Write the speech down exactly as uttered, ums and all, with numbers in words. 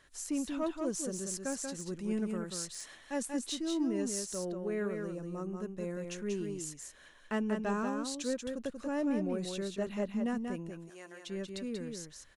seemed hopeless and disgusted with the universe, as the chill mist stole warily among the bare trees, and the boughs dripped with the clammy moisture that had nothing of the energy of tears.